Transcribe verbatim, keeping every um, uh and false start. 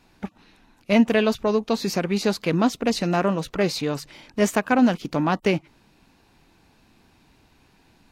Entre los productos y servicios que más presionaron los precios, destacaron el jitomate,